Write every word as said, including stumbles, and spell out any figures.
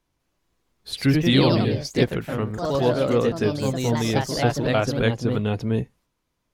Struthiomimus differed from close relatives only in certain aspects of anatomy.